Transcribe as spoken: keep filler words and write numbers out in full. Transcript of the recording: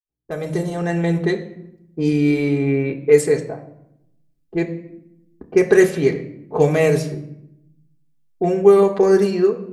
También tenía una en mente y es esta. ¿Qué, qué prefiere? ¿Comerse un huevo podrido